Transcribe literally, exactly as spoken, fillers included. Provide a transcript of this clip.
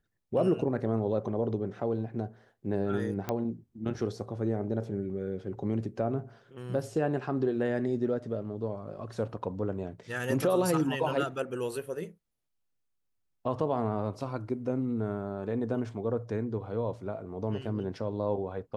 وقبل امم. كورونا كمان والله كنا برضو بنحاول ان احنا ن- ايوه. نحاول ننشر الثقافه دي عندنا في ال في الكوميونتي بتاعنا. امم. بس يعني الحمد لله يعني دلوقتي بقى الموضوع اكثر تقبلا يعني. يعني وان انت شاء الله تنصحني ان الموضوع انا هي اقبل بالوظيفه دي؟ اه طبعا انصحك جدا، آه، لان ده مش مجرد ترند وهيقف، لا الموضوع مكمل ان امم. شاء الله